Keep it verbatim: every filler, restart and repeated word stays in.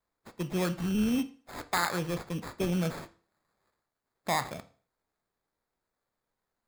the Georgie spot resistant stainless faucet.